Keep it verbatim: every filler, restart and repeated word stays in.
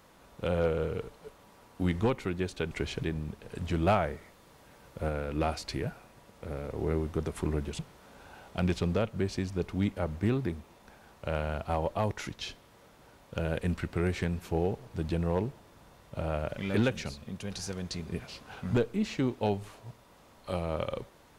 Uh, we got registered treasury in July uh, last year, uh, where we got the full register. And it's on that basis that we are building uh, our outreach uh, in preparation for the general uh, election in twenty seventeen. Yes. Mm-hmm. The issue of uh,